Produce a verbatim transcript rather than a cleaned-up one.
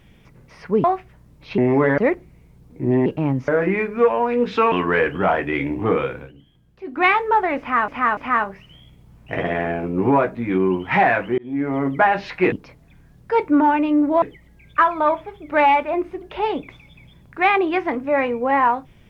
Sweet. She answered. The answer. Where are you going so, Red Riding Hood? To grandmother's house, house, house. And what do you have in your basket? Good morning, Wolf. A loaf of bread and some cakes. Granny isn't very well.